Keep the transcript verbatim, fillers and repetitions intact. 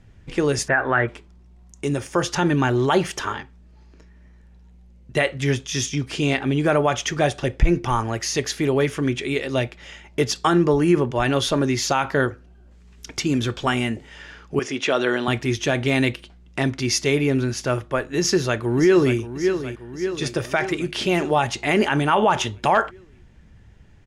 ridiculous that like in the first time in my lifetime that just just you can't. I mean, you got to watch two guys play ping pong like six feet away from each other. Like, it's unbelievable. I know some of these soccer teams are playing with each other in like these gigantic empty stadiums and stuff, but this is like really, is like really, like really, just the fact really, that you can't watch any. I mean, I'll watch a dart